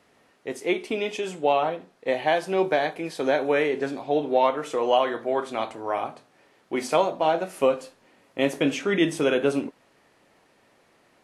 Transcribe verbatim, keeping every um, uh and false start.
It's eighteen inches wide. It has no backing, so that way it doesn't hold water, so allow your boards not to rot. We sell it by the foot, and it's been treated so that it doesn't